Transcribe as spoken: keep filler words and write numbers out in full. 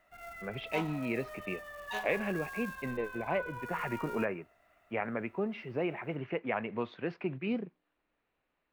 مفيش اي ريسك فيها. عيبها الوحيد ان العائد بتاعها بيكون قليل، يعني ما بيكونش زي الحاجات اللي فيها، يعني بص ريسك كبير